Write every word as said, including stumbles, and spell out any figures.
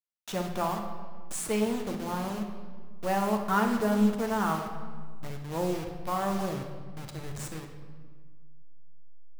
jumped off, saying the while, "Well, I'm done for now," and rolled far away into the sea.